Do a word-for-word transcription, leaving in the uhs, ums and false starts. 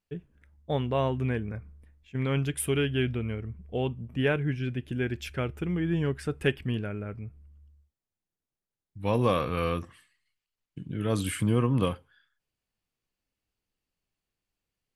Onu da aldın eline. Şimdi önceki soruya geri dönüyorum. O diğer hücredekileri çıkartır mıydın yoksa tek mi ilerlerdin? Valla e, biraz düşünüyorum da